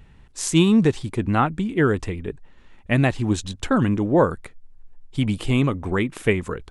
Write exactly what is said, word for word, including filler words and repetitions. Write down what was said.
Seeing that he could not be irritated, and that he was determined to work, he became a great favorite.